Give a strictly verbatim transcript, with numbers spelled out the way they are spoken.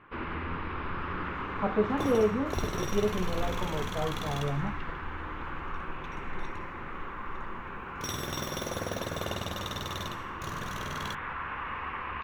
A pesar de ello, se prefiere señalar como causa a la mosca.